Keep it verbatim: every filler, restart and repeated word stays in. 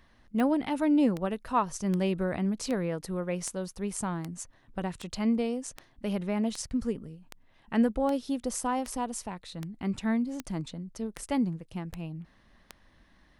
No one ever knew what it cost in labor and material to erase those three signs, but after ten days they had vanished completely, and the boy heaved a sigh of satisfaction and turned his attention to extending the campaign.